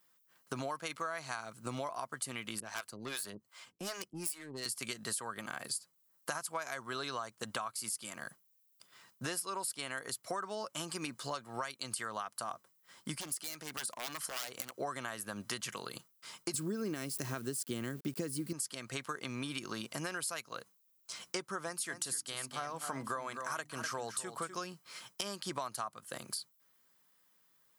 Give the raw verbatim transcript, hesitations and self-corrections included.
The more paper I have, the more opportunities I have to lose it, and the easier it is to get disorganized. That's why I really like the Doxy scanner. This little scanner is portable and can be plugged right into your laptop. You can scan papers on the fly and organize them digitally. It's really nice to have this scanner because you can scan paper immediately and then recycle it. It prevents your to-scan pile from growing out of control too quickly and keep on top of things.